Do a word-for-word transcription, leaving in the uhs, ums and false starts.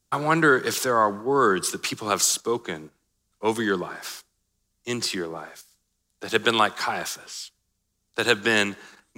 I wonder if there are words that people have spoken over your life, into your life, that have been like Caiaphas, that have been